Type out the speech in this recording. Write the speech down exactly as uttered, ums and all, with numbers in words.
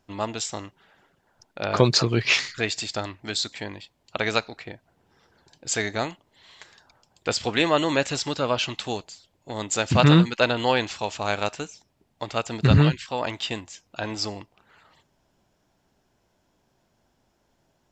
Mann bist, dann äh, Komm kann, zurück. richtig, dann wirst du König. Hat er gesagt, okay. Ist er gegangen. Das Problem war nur, Mettes Mutter war schon tot. Und sein Vater war Mhm. mit einer neuen Frau verheiratet und hatte mit der Mhm. neuen Frau ein Kind, einen Sohn.